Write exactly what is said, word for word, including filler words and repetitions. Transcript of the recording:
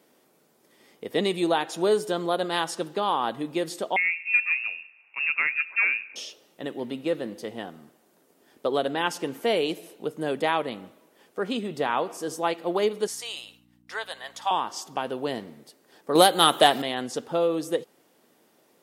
If any of you lacks wisdom, let him ask of God, who gives to all, and it will be given to him. But let him ask in faith, with no doubting. For he who doubts is like a wave of the sea, driven and tossed by the wind. For let not that man suppose that